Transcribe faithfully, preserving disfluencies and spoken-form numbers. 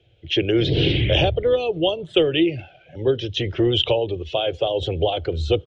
News. It happened around one thirty. Emergency crews called to the five thousand block of Zook